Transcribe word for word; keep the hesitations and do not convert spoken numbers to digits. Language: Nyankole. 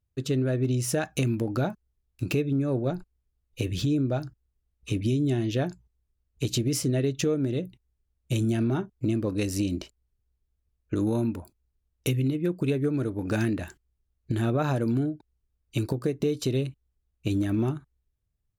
Ebitookye nibabiriisa emboga nk'ebinyobwa, ebihimba, ebyenyanja, ekibisi nari ekyomire, enyama n'emboga ezindi. Rubombo. Ebi n'ebyokurya by'omuri Buganda. Nihaba harimu enkoko eteekire, enyama,